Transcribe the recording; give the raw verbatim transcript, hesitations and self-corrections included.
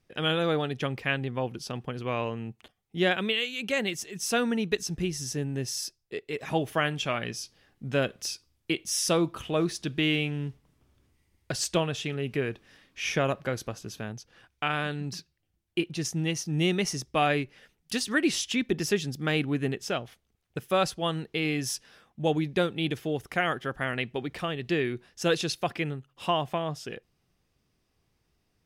I mean, I know I wanted John Candy involved at some point as well, and yeah, I mean, again, it's it's so many bits and pieces in this it, whole franchise that it's so close to being astonishingly good. Shut up, Ghostbusters fans. And it just near misses by just really stupid decisions made within itself. The first one is, well, we don't need a fourth character apparently, but we kind of do, so let's just fucking half-arse it.